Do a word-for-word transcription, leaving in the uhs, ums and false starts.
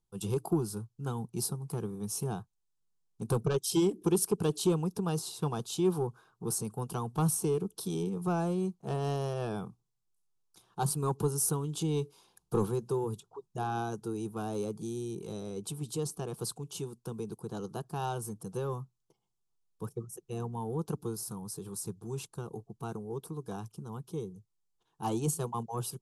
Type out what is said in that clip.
De recusa. Não, isso eu não quero vivenciar. Então, para ti, por isso que para ti é muito mais chamativo você encontrar um parceiro que vai é, assumir uma posição de provedor, de cuidado e vai ali é, dividir as tarefas contigo também do cuidado da casa, entendeu? Porque você é uma outra posição, ou seja, você busca ocupar um outro lugar que não aquele. Aí isso é uma amostra